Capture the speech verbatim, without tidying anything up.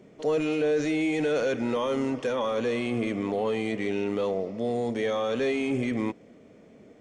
الذين أنعمت عليهم غير المغضوب عليهم